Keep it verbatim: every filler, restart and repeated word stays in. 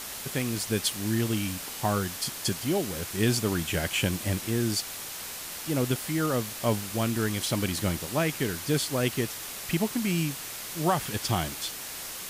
the things that's really hard to, to deal with is the rejection, and is, you know, the fear of, of wondering if somebody's going to like it or dislike it. People can be rough at times.